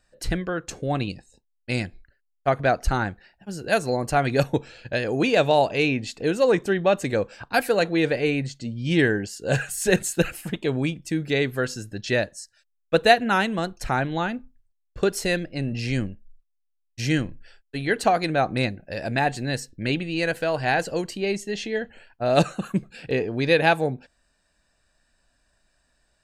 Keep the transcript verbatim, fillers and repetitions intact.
September twentieth. Man, talk about time. That was, that was a long time ago. Uh, we have all aged. It was only three months ago. I feel like we have aged years uh, since the freaking week two game versus the Jets. But that nine-month timeline puts him in June. June. So you're talking about, man, imagine this. Maybe the N F L has O T As this year. Uh, we didn't have them.